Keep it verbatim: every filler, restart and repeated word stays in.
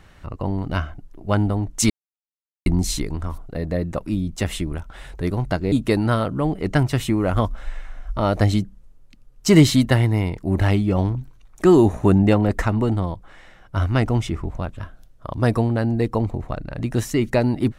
啊，讲啊，阮拢真诚吼，来来乐意接受啦。就是讲，大家意见啊，拢会当接受啦吼。啊，但是这个时代呢，有内容，佮有分量的刊物吼，啊，莫讲是佛法啦，啊，莫讲咱咧讲佛法啦。你个世间一